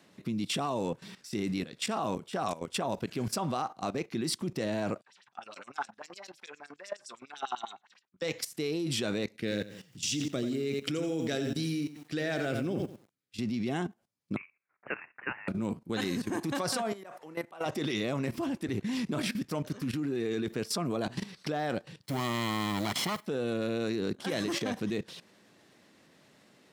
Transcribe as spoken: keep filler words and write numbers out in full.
Quindi ciao, c'est dire ciao, ciao, ciao, perché on s'en va avec le scooter. Allora, on a Daniel Fernandez, on a backstage avec euh, Gilles Payet, Claude Galdi, Claire Arnaud. J'ai dit bien? Non. Non, voilà. De toute façon, on n'est pas à la télé, hein, on n'est pas à la télé. Non, je me trompe toujours les, les personnes, voilà. Claire, toi, la chef, euh, qui est le chef de...